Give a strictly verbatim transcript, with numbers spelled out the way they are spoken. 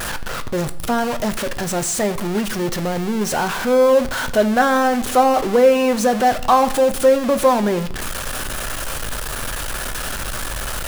With a final effort as I sank weakly to my knees, I hurled the nine thought waves at that awful thing before me.